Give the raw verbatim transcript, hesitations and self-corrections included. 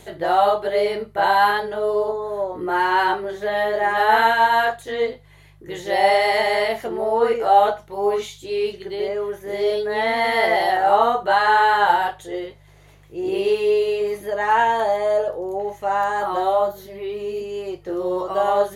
W dobrym Panu mamże raczy, grzech mój odpuści, gdy łzy me obaczy. Izrael ufa do drzwi, tu do